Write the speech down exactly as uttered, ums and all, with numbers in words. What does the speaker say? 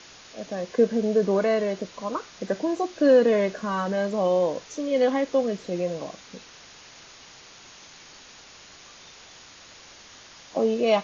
맞아요. 그 밴드 노래를 듣거나 이제 콘서트를 가면서 취미를 활동을 즐기는 것 같아요. 어 이게